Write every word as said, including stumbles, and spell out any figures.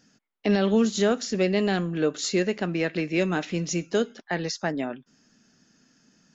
En alguns jocs vénen amb l'opció de canviar l'idioma fins i tot a l'espanyol.